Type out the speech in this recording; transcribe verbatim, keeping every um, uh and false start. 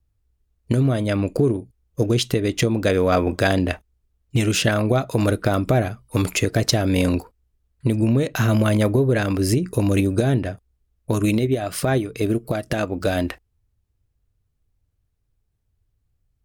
n'omwanya mukuru ogw'ekitebe ky'omugabe wa Buganda. Nirushangwa omuri Kampala omu kicweka kya Mengo. Ni gumwe aha mwanya gw'oburambuzi omuri Uganda orwine ebyafaayo ebirikwata aha Buganda.